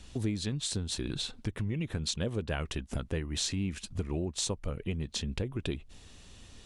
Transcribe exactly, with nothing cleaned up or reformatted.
In these instances, the communicants never doubted that they received the Lord's Supper in its integrity.